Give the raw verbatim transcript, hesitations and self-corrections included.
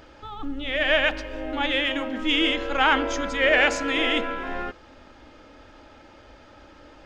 Нет, моей любви храм чудесный,